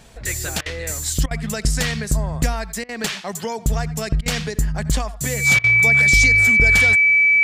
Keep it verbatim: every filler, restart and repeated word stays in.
Strike you like Samus, uh. God damn it. I rogue like like Gambit, a tough bitch, like a shih tzu that does